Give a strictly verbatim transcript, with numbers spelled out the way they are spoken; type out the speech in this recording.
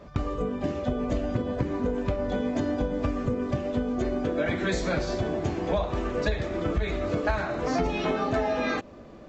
Merry Christmas. One, two, three, hands.